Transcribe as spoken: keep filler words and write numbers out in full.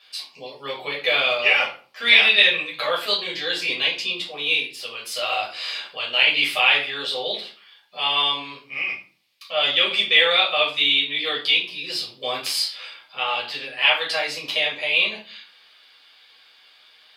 Well, real quick, uh, yeah. created yeah. in Garfield, New Jersey in nineteen twenty-eight, so it's, uh, what, ninety-five years old. Um, mm. uh, Yogi Berra of the New York Yankees once uh, did an advertising campaign